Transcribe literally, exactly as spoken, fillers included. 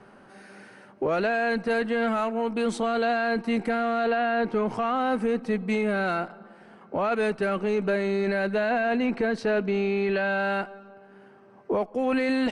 ولا تجهر بصلاتك ولا تخافت بها وابتغ بين ذلك سبيلا وقل